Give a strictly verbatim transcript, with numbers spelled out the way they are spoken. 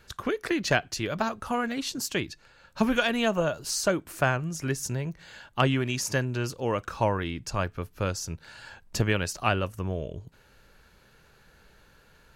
quickly chat to you about Coronation Street. Have we got any other soap fans listening? Are you an EastEnders or a Corrie type of person? To be honest, I love them all.